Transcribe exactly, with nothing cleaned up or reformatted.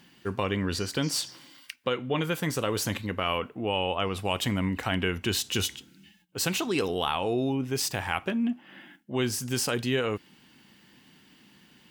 their budding resistance. But one of the things that I was thinking about while I was watching them kind of just just essentially allow this to happen was this idea of